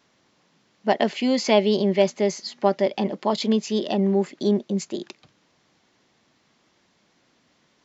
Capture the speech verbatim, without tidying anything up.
but A few savvy investors spotted an opportunity and moved in instead